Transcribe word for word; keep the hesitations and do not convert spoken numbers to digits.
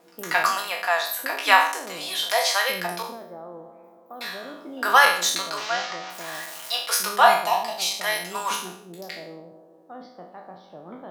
как мне кажется, как я вот это вижу, да, человек, который говорит, что думает, и поступает так, как считает нужным.